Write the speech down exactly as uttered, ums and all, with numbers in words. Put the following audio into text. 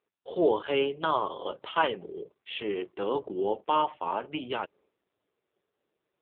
霍黑纳尔泰姆是德国巴伐利亚